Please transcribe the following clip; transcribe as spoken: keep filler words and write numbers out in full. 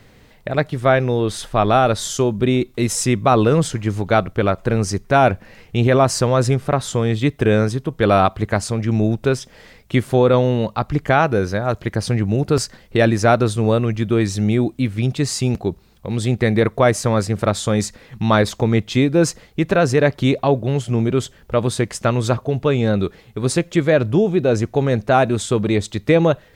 Ela que vai nos falar sobre esse balanço divulgado pela Transitar em relação às infrações de trânsito pela aplicação de multas que foram aplicadas, né? A aplicação de multas realizadas no ano de dois mil e vinte e cinco. Vamos entender quais são as infrações mais cometidas e trazer aqui alguns números para você que está nos acompanhando. E você que tiver dúvidas e comentários sobre este tema,